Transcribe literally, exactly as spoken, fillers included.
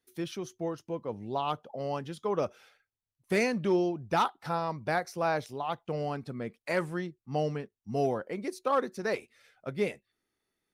official sportsbook of Locked On. Just go to FanDuel.com backslash Locked On to make every moment more and get started today. Again,